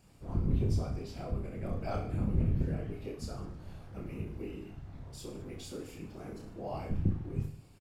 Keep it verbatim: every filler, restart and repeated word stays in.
on wickets like this, how we're going to go about it and how we're going to create wickets. Um, I mean, we sort of mixed through a few plans of wide with